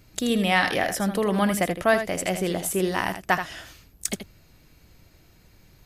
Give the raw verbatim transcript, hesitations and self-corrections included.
kiinni ja, ja se on tullut monissa eri projekteissa esille sillä, että